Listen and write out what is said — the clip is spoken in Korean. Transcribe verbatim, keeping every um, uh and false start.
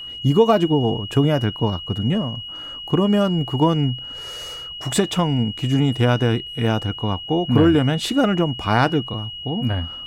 이거 가지고 정해야 될 것 같거든요. 그러면 그건 국세청 기준이 돼야 돼야 될 것 같고 그러려면 네. 시간을 좀 봐야 될 것 같고 네.